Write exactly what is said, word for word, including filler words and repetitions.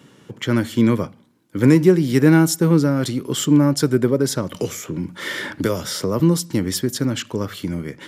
občana Chýnova. V neděli jedenáctého září osmnáct set devadesát osm byla slavnostně vysvěcena škola v Chýnově.